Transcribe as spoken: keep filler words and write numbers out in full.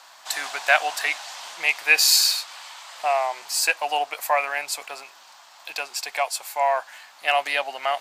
too, but that will take make this um, sit a little bit farther in so it doesn't it doesn't stick out so far, and I'll be able to mount